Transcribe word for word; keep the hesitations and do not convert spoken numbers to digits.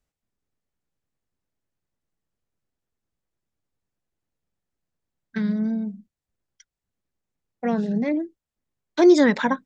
음, 그러면은 편의점에 팔아?